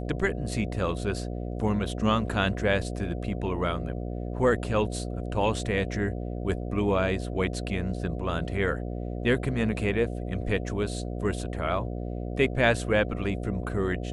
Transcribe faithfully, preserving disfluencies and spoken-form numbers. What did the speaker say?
The Britons, he tells us, form a strong contrast to the people around them, who are Celts of tall stature, with blue eyes, white skins, and blonde hair. They're communicative, impetuous, versatile. They pass rapidly from courage